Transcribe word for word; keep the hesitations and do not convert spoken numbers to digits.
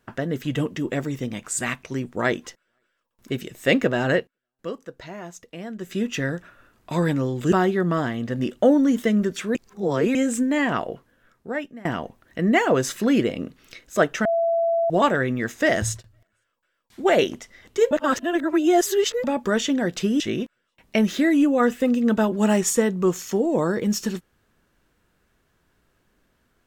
happen if you don't do everything exactly right. If you think about it, both the past and the future are in a loop by your mind, and the only thing that's real is now. Right now. And now is fleeting. It's like trying to water in your fist. Wait, did we about brushing our teeth? And here you are thinking about what I said before instead of